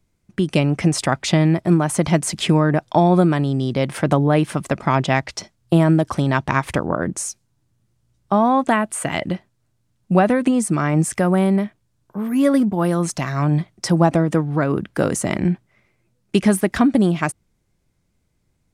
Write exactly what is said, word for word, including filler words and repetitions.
begin construction unless it had secured all the money needed for the life of the project and the cleanup afterwards. All that said, whether these mines go in really boils down to whether the road goes in, because the company has